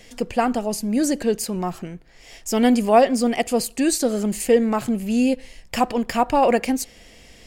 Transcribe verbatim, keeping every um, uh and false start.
geplant, daraus ein Musical zu machen, sondern die wollten so einen etwas düstereren Film machen wie Kapp und Kappa, oder kennst du